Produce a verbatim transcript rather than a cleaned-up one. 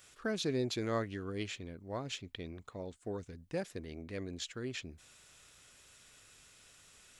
The President's inauguration at Washington called forth a deafening demonstration.